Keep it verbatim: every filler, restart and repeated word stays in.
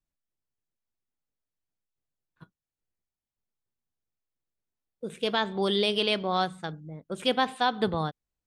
उसके पास बोलने के लिए बहुत शब्द हैं, उसके पास शब्द बहुत।